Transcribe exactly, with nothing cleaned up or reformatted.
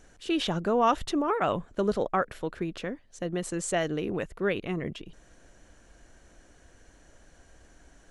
"She shall go off tomorrow, the little artful creature," said Missus Sedley with great energy.